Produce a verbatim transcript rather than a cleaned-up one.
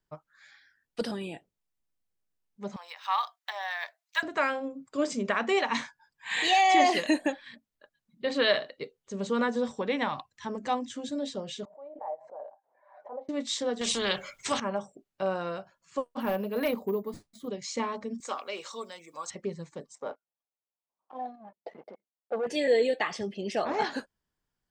不同意。不同意。好，呃，当当当，恭喜你答对了。确耶！实，就是怎么说呢？就是火烈鸟它们刚出生的时候是灰白色的，它们因为吃了就是富含了胡呃富含了那个类胡萝卜素的虾跟藻类以后呢，羽毛才变成粉色的。哦，对对，我们这个又打成平手了。哎呀，